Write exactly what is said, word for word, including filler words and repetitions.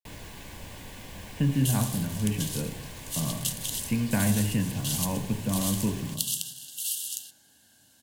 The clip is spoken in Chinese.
甚至他可能会选择呃惊呆在现场，然后不知道要做什么。